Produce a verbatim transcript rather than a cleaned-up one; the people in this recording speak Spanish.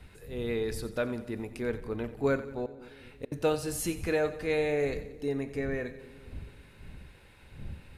Eh, eso también tiene que ver con el cuerpo. Entonces sí creo que tiene que ver